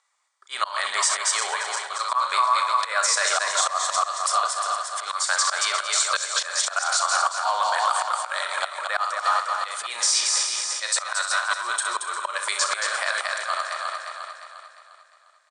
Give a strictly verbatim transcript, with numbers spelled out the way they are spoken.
inom en licentior så kan vi dels säga att Filmsvenska idrottsstödtjänster är sådana allmänna föreningar och det, att det finns ett sådant här utbud och det finns möjlighet